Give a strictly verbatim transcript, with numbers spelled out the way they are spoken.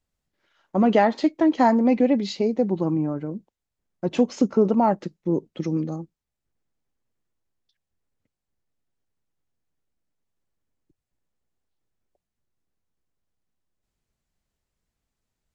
Ama gerçekten kendime göre bir şey de bulamıyorum. Ay, çok sıkıldım artık bu durumdan.